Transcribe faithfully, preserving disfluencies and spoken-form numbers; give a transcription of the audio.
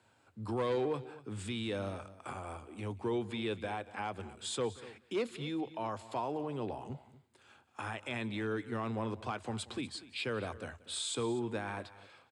grow via, uh, you know, grow via that avenue. So if you are following along uh, and you're, you're on one of the platforms, please share it out there so that